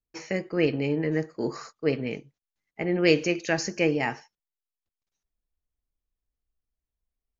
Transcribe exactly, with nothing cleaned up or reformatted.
y gwenyn yn y cwch gwenyn, yn enwedig dros y gaeaf.